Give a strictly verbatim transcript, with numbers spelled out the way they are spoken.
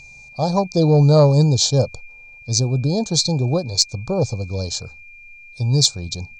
I hope they will know in the ship, as it would be interesting to witness the birth of a glacier in this region.